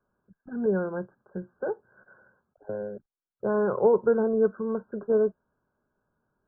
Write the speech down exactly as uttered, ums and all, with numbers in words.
istemiyorum açıkçası. Eee, yani o böyle hani yapılması gerek